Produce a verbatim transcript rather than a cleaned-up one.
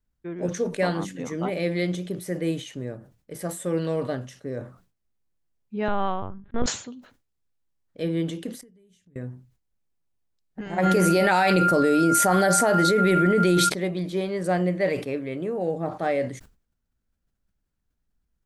O Görüyorsun çok yanlış falan bir cümle. diyorlar. Evlenince kimse değişmiyor. Esas sorun oradan çıkıyor. Ya nasıl? Evlenince kimse değişmiyor. Herkes Hmm, gene aynı kalıyor. İnsanlar sadece birbirini değiştirebileceğini zannederek evleniyor. O hataya düşüyor.